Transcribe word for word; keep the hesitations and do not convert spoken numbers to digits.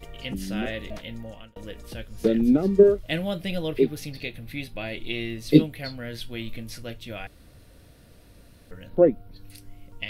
inside in, in more underlit circumstances. The number and one thing a lot of people seem to get confused by is film cameras where you can select your trait.